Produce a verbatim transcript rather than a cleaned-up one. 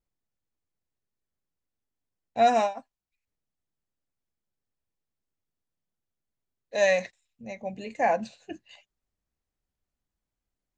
Aham. É, é complicado.